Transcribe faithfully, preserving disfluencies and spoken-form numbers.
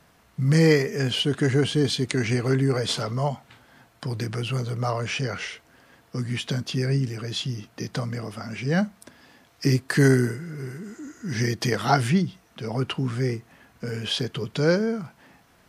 Mais ce que je sais, c'est que j'ai relu récemment, pour des besoins de ma recherche, Augustin Thierry, les récits des temps mérovingiens, et que j'ai été ravi de retrouver euh, cet auteur